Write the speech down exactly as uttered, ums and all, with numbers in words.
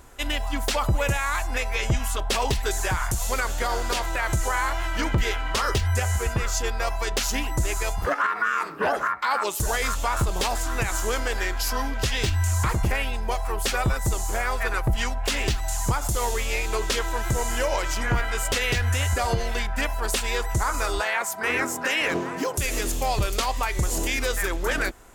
And if you fuck with I, nigga, you supposed to die. When I'm going off that fry, you get murked. Definition of a G, nigga, putting in work. I was raised by some hustling ass women and true G. I came up from selling some pounds and a few keys. My story ain't no different from yours, you understand it? The only difference is I'm the last man standing. You niggas falling off like mosquitoes in winter.